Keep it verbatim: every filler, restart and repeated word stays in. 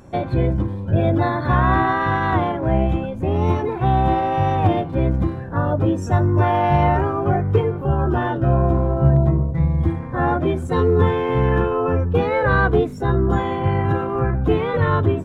In the highways, in hedges, I'll be somewhere working for my Lord. I'll be somewhere working, I'll be somewhere working, I'll be